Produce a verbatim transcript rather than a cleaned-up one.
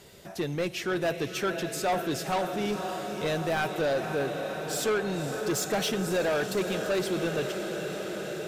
and make sure that the church itself is healthy and that the, the certain discussions that are taking place within the